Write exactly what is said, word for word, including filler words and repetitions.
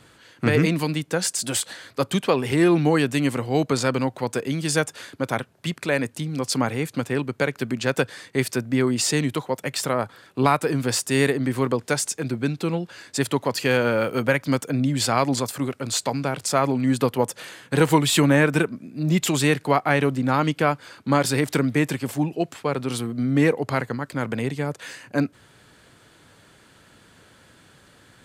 bij mm-hmm. een van die tests. Dus dat doet wel heel mooie dingen verhopen. Ze hebben ook wat ingezet met haar piepkleine team dat ze maar heeft, met heel beperkte budgetten, heeft het B O I C nu toch wat extra laten investeren in bijvoorbeeld tests in de windtunnel. Ze heeft ook wat gewerkt met een nieuw zadel. Ze had vroeger een standaard zadel, nu is dat wat revolutionairder. Niet zozeer qua aerodynamica, maar ze heeft er een beter gevoel op, waardoor ze meer op haar gemak naar beneden gaat. En